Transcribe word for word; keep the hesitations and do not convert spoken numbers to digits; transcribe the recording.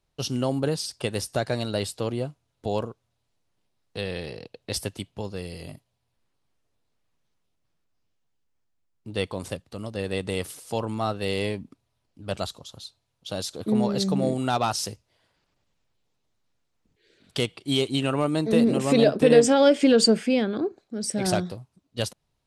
los nombres que destacan en la historia por eh, este tipo de, de concepto, ¿no? De, de- de forma de ver las cosas. O sea, es, es como, es como Ujú, una base. Que, y, y normalmente, ujú. Filo- pero es normalmente, algo de filosofía, ¿no? O sea, exacto, ya está.